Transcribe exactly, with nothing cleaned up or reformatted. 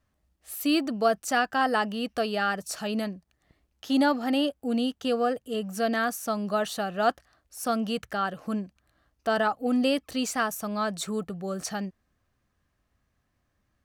सिद बच्चाका लागि तयार छैनन् किनभने उनी केवल एकजना सङ्घर्षरत सङ्गीतकार हुन्, तर उनले तृषासँग झुट बोल्छन्।